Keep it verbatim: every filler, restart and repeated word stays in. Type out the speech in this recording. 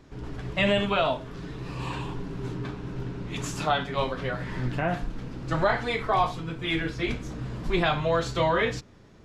And then Will, it's time to go over here. Okay. Directly across from the theater seats, we have more storage.